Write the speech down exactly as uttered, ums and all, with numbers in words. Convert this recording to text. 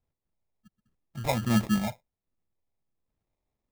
じゃあ行きますね。